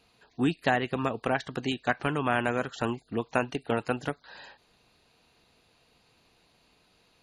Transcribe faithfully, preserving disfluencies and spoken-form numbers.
week कार्यक्रममा उपराष्ट्रपति काठमाडौँ महानगर संघ लोकतान्त्रिक गणतन्त्र